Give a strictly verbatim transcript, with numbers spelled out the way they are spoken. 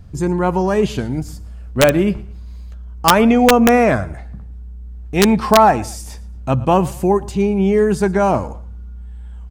in Revelations. Ready? I knew a man in Christ above fourteen years ago